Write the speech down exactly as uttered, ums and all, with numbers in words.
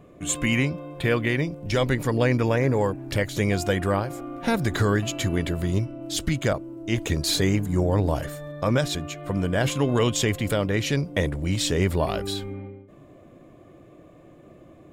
Speeding, tailgating, jumping from lane to lane, or texting as they drive? Have the courage to intervene. Speak up. It can save your life. A message from the National Road Safety Foundation and We Save Lives.